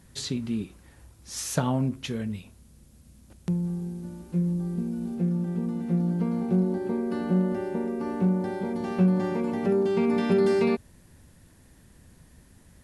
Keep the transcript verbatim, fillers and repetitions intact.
C D, Sound Journey.